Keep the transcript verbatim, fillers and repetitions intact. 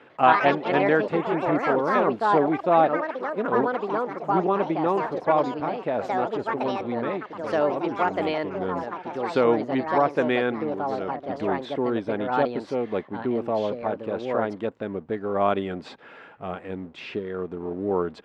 Uh, and, and they're taking people around. So we thought, you know, we want to be known for quality podcasts, not just the ones we make. So we brought them in. So we brought them in, you know, doing stories on each episode, like we do with all our podcasts, try and get them a bigger audience uh, and share the rewards.